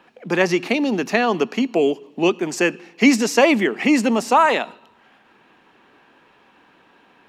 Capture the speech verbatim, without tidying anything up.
But as he came into town, the people looked and said, he's the Savior. He's the Messiah.